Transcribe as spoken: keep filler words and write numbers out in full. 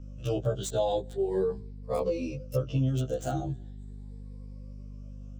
dual purpose dog for probably thirteen years at that time.